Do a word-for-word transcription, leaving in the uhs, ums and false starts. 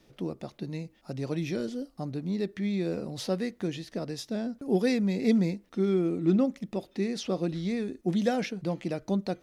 Tout appartenait à des religieuses en deux mille. Et puis, euh, on savait que Giscard d'Estaing aurait aimé, aimé que le nom qu'il portait soit relié au village. Donc, il a contacté